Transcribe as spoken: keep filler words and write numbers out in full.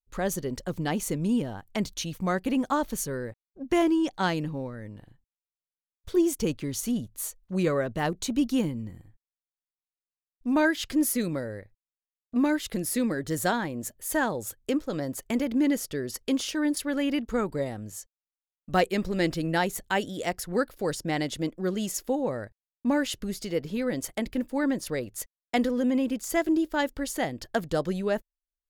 President of Nicemia and Chief Marketing Officer, Benny Einhorn. Please take your seats. We are about to begin. Marsh Consumer. Marsh Consumer designs, sells, implements, and administers insurance-related programs. By implementing NICE I E X Workforce Management Release four, Marsh boosted adherence and conformance rates and eliminated seventy-five percent of W F